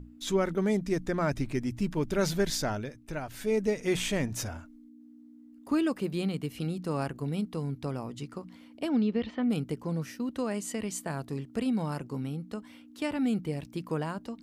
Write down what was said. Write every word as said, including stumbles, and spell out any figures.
su argomenti e tematiche di tipo trasversale tra fede e scienza. Quello che viene definito argomento ontologico è universalmente conosciuto essere stato il primo argomento chiaramente articolato